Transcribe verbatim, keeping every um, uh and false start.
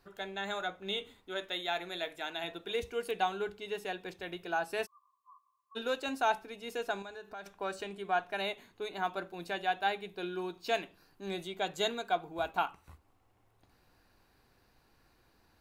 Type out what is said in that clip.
करना है और अपनी जो है तैयारी में लग जाना है। तो प्ले स्टोर से डाउनलोड कीजिए self study classes. Trilochan Shastri ji से संबंधित फर्स्ट क्वेश्चन की बात करें तो यहाँ पर पूछा जाता है कि त्रिलोचन जी का जन्म कब हुआ था।